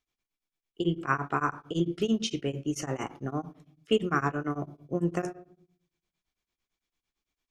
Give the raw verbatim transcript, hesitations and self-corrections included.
Il Papa e il Principe di Salerno firmarono un trattato